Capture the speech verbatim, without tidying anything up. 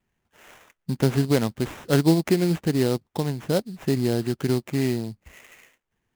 Entonces, bueno, pues algo que me gustaría comenzar sería, yo creo que